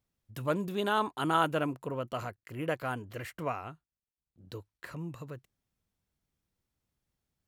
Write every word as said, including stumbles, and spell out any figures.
द्वन्द्विनाम् अनादरं कुर्वतः क्रीडकान् दृष्ट्वा दुःखं भवति।